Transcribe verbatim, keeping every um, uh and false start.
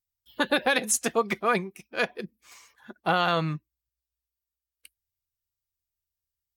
that it's still going good. Um,